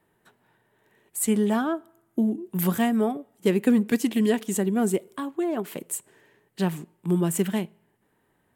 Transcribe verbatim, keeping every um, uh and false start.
C'est là où vraiment, il y avait comme une petite lumière qui s'allumait, on disait « Ah ouais, en fait, j'avoue, bon bah c'est vrai.